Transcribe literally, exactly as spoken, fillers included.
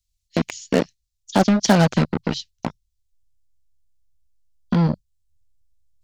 X. 자동차가 돼보고 싶어. 응.